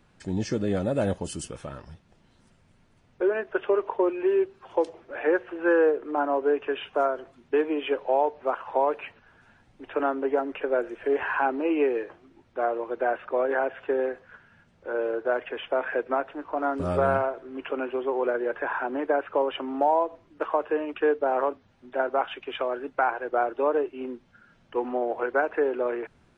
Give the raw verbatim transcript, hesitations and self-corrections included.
بینی شده یا نه در این خصوص بفرمایید. ببینید به طور کلی خب حفظ منابع کشور به ویژه آب و خاک میتونم بگم که وظیفه همه در واقع دستگاهی هست که در کشور خدمت میکنن و میتونه جزء اولویت همه دستگاه باشه. ما به خاطر اینکه به هر حال در بخش کشاورزی بهره بردار این دو موهبت الهی